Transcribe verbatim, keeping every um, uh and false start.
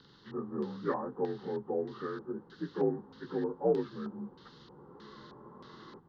Ja, ik kan het gewoon het al geven. Ik, ik, kan, ik kan er alles mee doen.